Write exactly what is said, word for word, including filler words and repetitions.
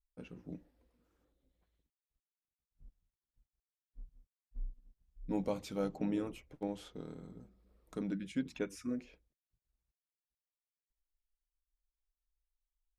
Ah, j'avoue. Mais on partirait à combien, tu penses euh, comme d'habitude, quatre cinq.